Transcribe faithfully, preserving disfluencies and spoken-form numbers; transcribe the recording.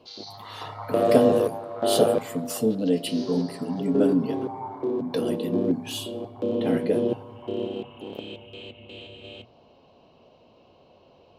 Gallo suffered from fulminating bronchial pneumonia and died in Reuss, Tarragona.